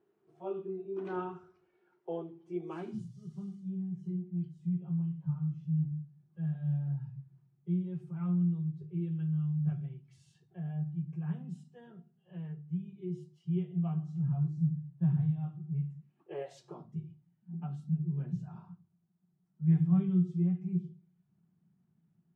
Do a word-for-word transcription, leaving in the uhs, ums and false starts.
folgen ihm nach und die meisten von ihnen sind mit südamerikanischen äh, Ehefrauen und Ehemännern unterwegs. Äh, die kleinste, äh, die ist hier in Walzenhausen verheiratet mit äh, Scotty aus den U S A. Wir freuen uns wirklich,